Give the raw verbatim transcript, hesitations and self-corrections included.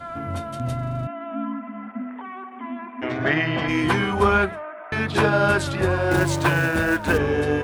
We were just yesterday.